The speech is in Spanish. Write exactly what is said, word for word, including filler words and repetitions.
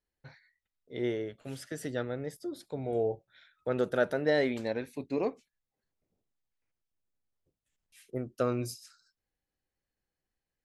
eh, ¿cómo es que se llaman estos? Como cuando tratan de adivinar el futuro. Entonces,